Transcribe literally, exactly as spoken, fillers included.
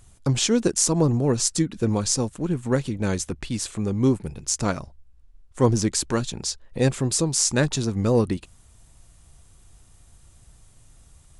I'm sure that someone more astute than myself would have recognized the piece from the movement and style, from his expressions, and from some snatches of melody